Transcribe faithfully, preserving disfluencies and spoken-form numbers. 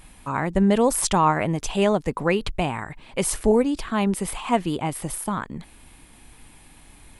The middle star in the tail of the Great Bear is forty times as heavy as the Sun.